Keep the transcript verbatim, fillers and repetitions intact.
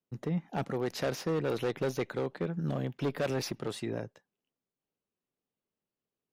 Aprovecharse de las reglas de Crocker no implica reciprocidad.